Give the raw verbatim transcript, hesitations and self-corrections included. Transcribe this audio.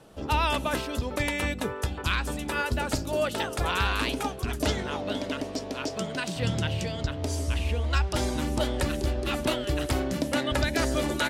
Abaixo do umbigo, acima das coxas, vai. Abana, abana, abana, chana, chana, a chana, abana, abana, abana. Pra não pegar fogo na